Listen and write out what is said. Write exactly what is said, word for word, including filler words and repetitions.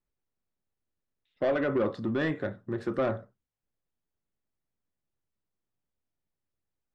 Fala, Gabriel, tudo bem, cara? Como é que você tá?